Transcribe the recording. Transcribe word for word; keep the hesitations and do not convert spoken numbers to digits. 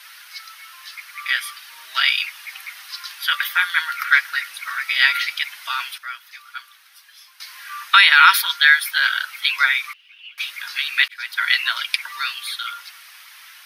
is lame. So if I remember correctly, this is where we're gonna actually get the bombs from Fuel Complexes. Oh yeah, also there's the thing where I, I mean, Metroids are in the like room, so